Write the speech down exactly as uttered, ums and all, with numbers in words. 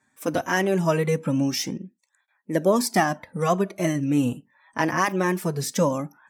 For the annual holiday promotion, the boss tapped Robert L. May, an ad man for the store,